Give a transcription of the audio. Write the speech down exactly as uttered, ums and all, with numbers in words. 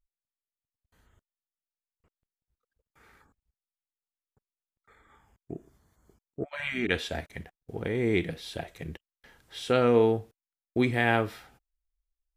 Wait a second. Wait a second. So we have